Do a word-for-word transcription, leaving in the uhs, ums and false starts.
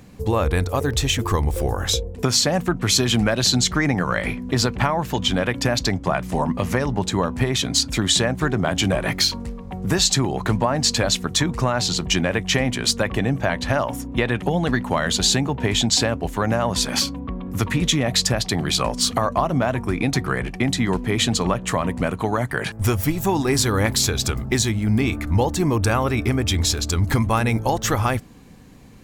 blood, and other tissue chromophores. The Sanford Precision Medicine Screening Array is a powerful genetic testing platform available to our patients through Sanford Imagenetics. This tool combines tests for two classes of genetic changes that can impact health, yet it only requires a single patient sample for analysis. The P G X testing results are automatically integrated into your patient's electronic medical record. The Vivo Laser X system is a unique multimodality imaging system combining ultra-high